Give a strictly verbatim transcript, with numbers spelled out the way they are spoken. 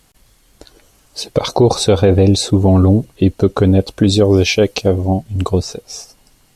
Ce parcours se révèle souvent long et peut connaître plusieurs échecs avant une grossesse.